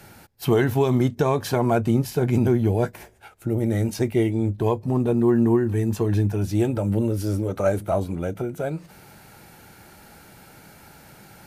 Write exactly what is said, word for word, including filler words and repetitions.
zwölf Uhr mittags am Dienstag in New York, Fluminense gegen Dortmund null null, wen soll es interessieren? Dann wundern Sie, es nur dreißigtausend Leute sein.